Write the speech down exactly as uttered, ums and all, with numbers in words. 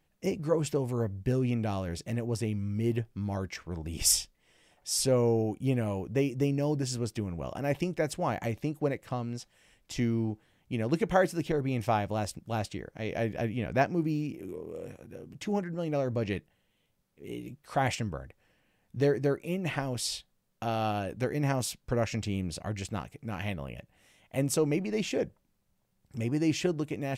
It grossed over a billion dollars, and it was a mid-March release. So, you know, they, they know this is what's doing well. And I think that's why. I think when it comes to, you know, look at Pirates of the Caribbean five last last year. I, I, I you know, that movie, uh, two hundred million dollars budget, it crashed and burned. Their their in-house uh their in-house production teams are just not not handling it. And so maybe they should. Maybe they should look at